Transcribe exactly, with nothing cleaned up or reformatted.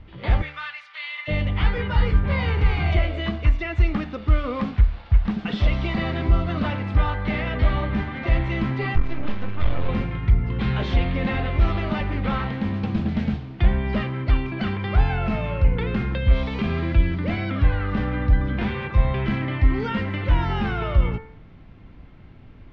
Everybody's spinning, everybody's spinning. Kenton is dancing with the broom, a shaking and a moving like it's rock and roll. Dancing, dancing with the broom, a shaking and a moving like we rock.